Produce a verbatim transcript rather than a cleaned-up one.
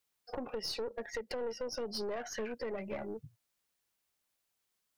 Compression acceptant l'essence ordinaire s'ajoute à la gamme.